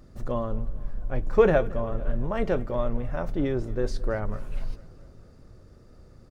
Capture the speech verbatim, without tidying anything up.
gone, I could have gone, I might have gone. We have to use this grammar.